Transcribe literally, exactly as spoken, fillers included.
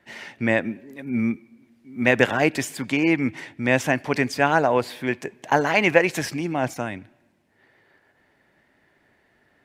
mehr, mehr bereit ist zu geben, mehr sein Potenzial ausfüllt. Alleine werde ich das niemals sein.